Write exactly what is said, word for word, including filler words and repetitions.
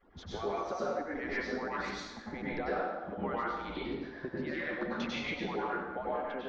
Squad seven prepares for warnings being done. More is needed. The T S A will continue to monitor